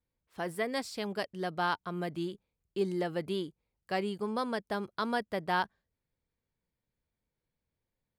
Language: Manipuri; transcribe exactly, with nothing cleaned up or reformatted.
ꯐꯖꯅ ꯁꯦꯝꯒꯠꯂꯕ ꯑꯃꯗꯤ ꯏꯜꯂꯕꯗꯤ ꯀꯔꯤꯒꯨꯝꯕ ꯃꯇꯝ ꯑꯃꯇꯗ